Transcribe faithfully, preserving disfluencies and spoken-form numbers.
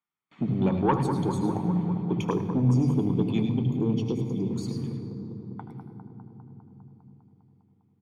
Um im Labor zu untersuchen, betäubt man sie vorübergehend mit Kohlenstoffdioxid.